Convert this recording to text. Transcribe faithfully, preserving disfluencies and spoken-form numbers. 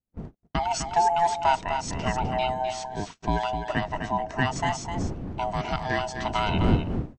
These newspapers carry news of falling pivotal processes in the headlines today.